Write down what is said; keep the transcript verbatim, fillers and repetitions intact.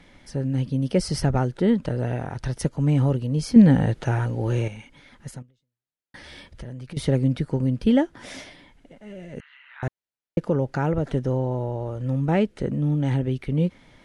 Naginik ez zabaltu, eta atratzeko mehen hor genizun, eta goe asamblea. Eta handik usera guntuko guntila. Eko lokal bat edo nunbait, nun erbeikunik.